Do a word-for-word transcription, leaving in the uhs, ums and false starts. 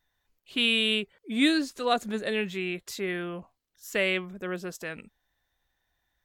He used lots of his energy to save the Resistance.